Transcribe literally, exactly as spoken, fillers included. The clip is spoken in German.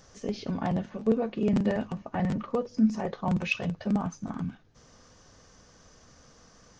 sich um eine vorübergehende, auf einen kurzen Zeitraum beschränkte Maßnahme.